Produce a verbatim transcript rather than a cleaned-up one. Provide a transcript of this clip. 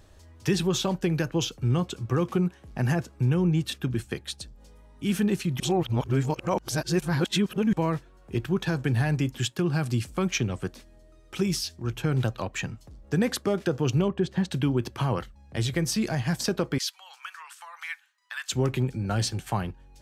This was something that was not broken and had no need to be fixed. Even if you do it would have been handy to still have the function of it. Please return that option. The next bug that was noticed has to do with power. As you can see, I have set up a small mineral farm here and it's working nice and fine.